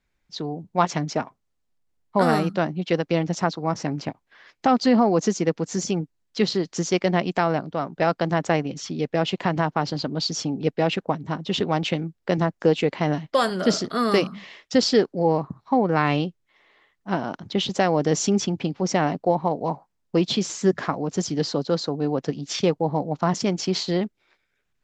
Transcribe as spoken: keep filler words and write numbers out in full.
竹挖墙脚，后来一嗯段又觉得别人在插竹挖墙脚，到最后我自己的不自信就是直接跟他一刀两断，不要跟他再联系，也不要去看他发生什么事情，也不要去管他，就是完全跟他隔绝开来。这断了，是对，嗯这是我后来呃，就是在我的心情平复下来过后，我回去思考我自己的所作所为，我的一切过后，我发现其实